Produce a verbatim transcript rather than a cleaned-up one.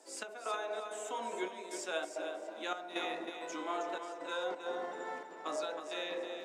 Sefer ayının son günü ise yani cumartesi Hazreti